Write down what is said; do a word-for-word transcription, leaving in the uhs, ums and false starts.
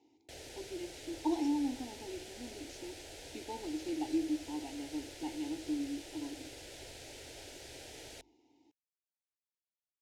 Okay, that's true. Oh, eh, oh my god, oh my god, we can go next year. People who say like you before but never like never told you about it.